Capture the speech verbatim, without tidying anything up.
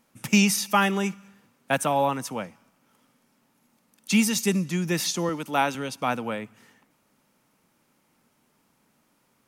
Peace, finally, that's all on its way. Jesus didn't do this story with Lazarus, by the way,